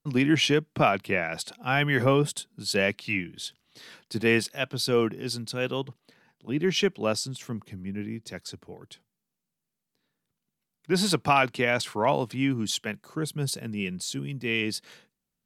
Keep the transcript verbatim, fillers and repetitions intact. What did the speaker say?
Leadership Podcast. I'm your host, Zach Hughes. Today's episode is entitled Leadership Lessons from Community Tech Support. This is a podcast for all of you who spent Christmas and the ensuing days